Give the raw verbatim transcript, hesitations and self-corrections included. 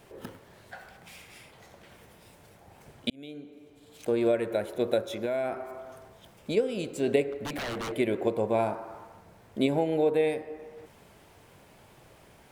移民と言われた人たちが唯一で理解できる言葉、日本語で